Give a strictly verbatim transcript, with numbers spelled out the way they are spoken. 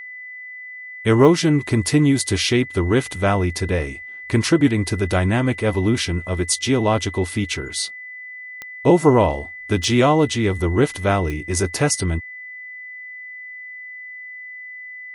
Erosion continues to shape the Rift Valley today, contributing to the dynamic evolution of its geological features. Overall, the geology of the Rift Valley is a testament